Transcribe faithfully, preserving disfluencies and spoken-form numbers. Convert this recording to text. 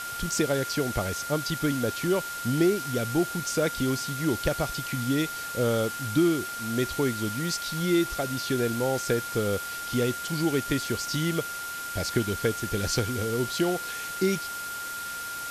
toutes ces réactions me paraissent un petit peu immatures, mais il y a beaucoup de ça qui est aussi dû au cas particulier euh, de Metro Exodus, qui est traditionnellement cette, euh, qui a toujours été sur Steam, parce que de fait c'était la seule euh, option, et